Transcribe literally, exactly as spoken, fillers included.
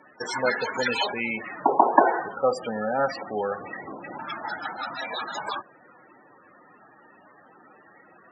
It's enough to finish the, the customer asked for.